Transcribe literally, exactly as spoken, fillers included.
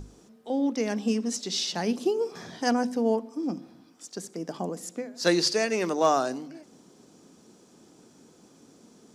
all down here was just shaking, and I thought, hmm, must just be the Holy Spirit. So you're standing in the line.